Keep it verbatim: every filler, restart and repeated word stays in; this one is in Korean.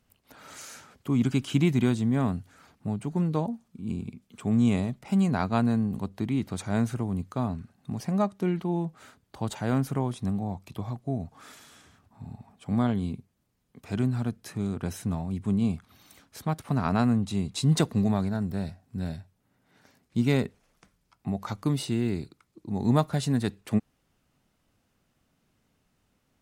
또 이렇게 길이 들여지면 뭐 조금 더 이 종이에 펜이 나가는 것들이 더 자연스러우니까 뭐 생각들도 더 자연스러워지는 것 같기도 하고 어, 정말 이 베른하르트 레스너 이분이 스마트폰 안 하는지 진짜 궁금하긴 한데 네. 이게 뭐 가끔씩 뭐 음악 하시는 제 종